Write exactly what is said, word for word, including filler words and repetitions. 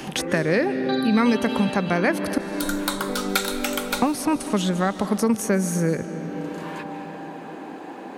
cztery i mamy taką tabelę, w której są tworzywa pochodzące z